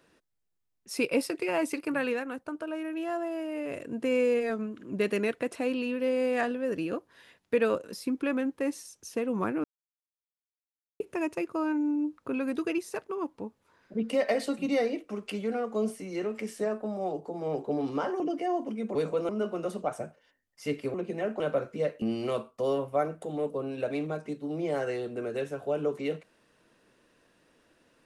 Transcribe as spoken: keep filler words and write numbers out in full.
Sí, eso te iba a decir que en realidad no es tanto la ironía de, de, mm, de tener, ¿cachai? Libre albedrío, pero simplemente es ser humano, ¿cachai? Con, con lo que tú querís ser, ¿no? Po. Es que a eso quería ir porque yo no considero que sea como, como, como malo lo que hago, porque, porque cuando, cuando eso pasa, si es que por lo general con la partida no todos van como con la misma actitud mía de, de meterse a jugar lo que yo